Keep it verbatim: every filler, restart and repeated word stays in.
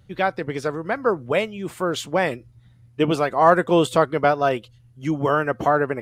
you got there, because I remember when you first went, there was like articles talking about like you weren't a part of an